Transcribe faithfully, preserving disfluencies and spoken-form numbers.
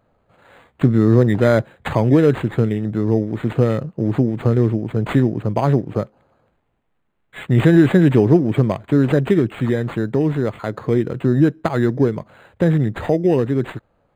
就比如说你在常规的尺寸里，你比如说五十寸、五十五寸、六十五寸、七十五寸、八十五寸，你甚至甚至九十五寸吧，就是在这个区间其实都是还可以的，就是越大越贵嘛。但是你超过了这个尺，